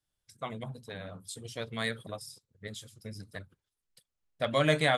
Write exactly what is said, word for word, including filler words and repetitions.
تطلع من البحر، تشرب شوية مية وخلاص بينشف وتنزل تاني. طب بقول لك ايه،